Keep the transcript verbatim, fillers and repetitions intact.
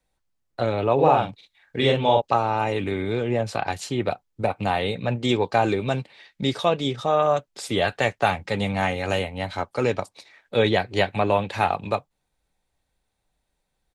เอ่อระหว่างเรียนมปลายหรือเรียนสายอาชีพอะแบบไหนมันดีกว่ากันหรือมันมีข้อดีข้อเสียแตกต่างกันยังไงอะไรอย่างเงี้ยครับก็เลยแบบเอออยากอยากมาลองถามแบบ